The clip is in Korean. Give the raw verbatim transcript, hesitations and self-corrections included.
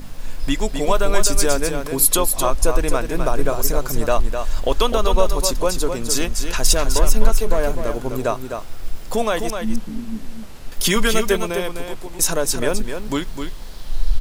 미국 공화당을 지지하는 보수적 과학자들이 만든 말이라고 생각합니다. 어떤 단어가 더 직관적인지 다시 한번 생각해봐야 한다고 봅니다. 콩 알기 기후변화 때문에 보급품이 사라지면 물, 물